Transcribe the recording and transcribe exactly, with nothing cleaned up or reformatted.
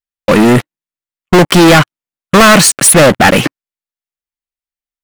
Lukija Lars Svedberg.